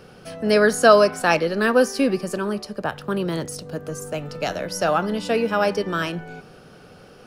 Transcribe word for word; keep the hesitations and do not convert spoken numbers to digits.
And they were so excited, and I was too, because it only took about twenty minutes to put this thing together. So I'm going to show you how I did mine.